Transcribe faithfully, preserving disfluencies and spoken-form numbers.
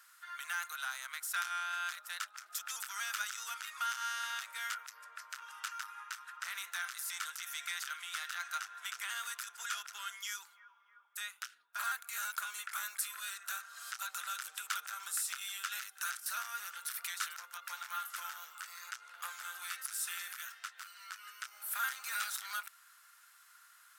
Me not go lie, I'm excited to do forever you and me, my girl. Anytime you see notification, me a jacker. Me can't wait to pull up on you. Say, bad girl, call me panty waiter. Got a lot to do, but I'ma see you later. Saw your notification pop up on my phone. On my way to save ya. Fine girls from my